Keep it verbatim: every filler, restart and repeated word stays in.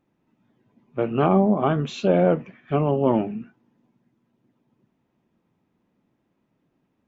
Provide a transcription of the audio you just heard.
But now I'm sad and alone.